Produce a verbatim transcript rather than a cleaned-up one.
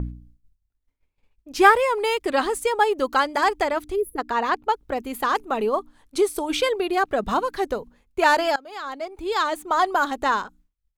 જ્યારે અમને એક રહસ્યમય દુકાનદાર તરફથી સકારાત્મક પ્રતિસાદ મળ્યો, જે સોશિયલ મીડિયા પ્રભાવક હતો, ત્યારે અમે આનંદથી આસમાનમાં હતા.